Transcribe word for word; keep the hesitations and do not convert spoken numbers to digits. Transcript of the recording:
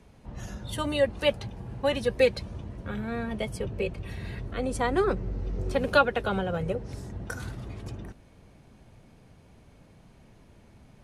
Show me your pet. Where is your pet? Ah, that's your pet. Ani sano? Sano ka bata kamala bandeu?